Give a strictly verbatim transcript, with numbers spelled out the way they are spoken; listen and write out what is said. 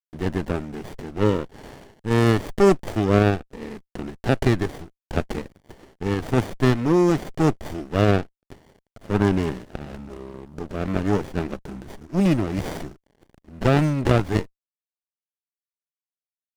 出てたんですけど、えー、一つは、えー、っとね、竹です。竹。えー、そしてもう一つは、これね、あのー、僕あんまり用意しなかったんですけど、ウニの一種、ガンガゼ。